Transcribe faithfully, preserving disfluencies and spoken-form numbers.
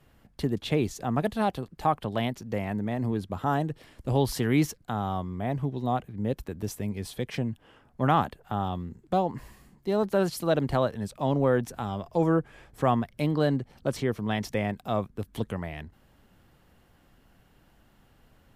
to the chase. Um, I got to talk, to talk to Lance Dan, the man who is behind the whole series, um, man who will not admit that this thing is fiction or not. Um, well, yeah, let's, let's let him tell it in his own words. Um, over from England, let's hear from Lance Dan of The Flicker Man.